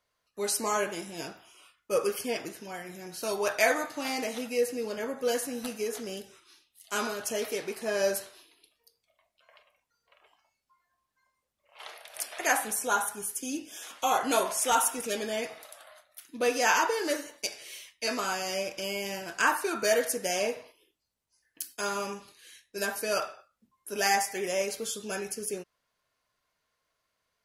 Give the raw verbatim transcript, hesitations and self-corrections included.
we're smarter than him, but we can't be smarter than him. So whatever plan that he gives me, whatever blessing he gives me, I'm going to take it because I got some Slotsky's tea, or no, Slotsky's lemonade. But yeah, I've been with M I A and I feel better today um, than I felt the last three days, which was Monday, Tuesday,